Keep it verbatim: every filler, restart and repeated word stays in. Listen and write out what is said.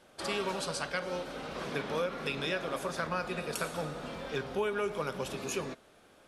Sí, vamos a sacarlo del poder de inmediato. La Fuerza Armada tiene que estar con el pueblo y con la Constitución.